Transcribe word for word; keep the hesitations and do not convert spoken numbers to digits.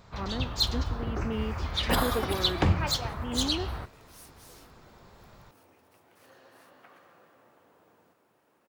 Comment just leads me to the word scene.